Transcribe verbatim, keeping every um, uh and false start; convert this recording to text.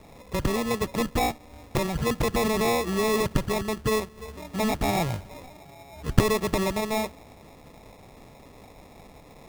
que pedirles disculpas por la siempre P R D y hoy especialmente Mona Pagada. Espero que por lo menos